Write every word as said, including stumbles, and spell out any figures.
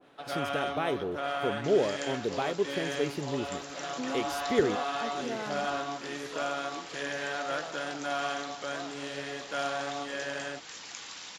Bible for more on the Bible translation movement. Experience.